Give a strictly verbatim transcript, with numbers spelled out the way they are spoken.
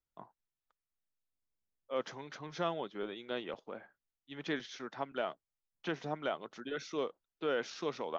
啊。呃，程程山我觉得应该也会，因为这是他们俩，这是他们两个直接射对射手的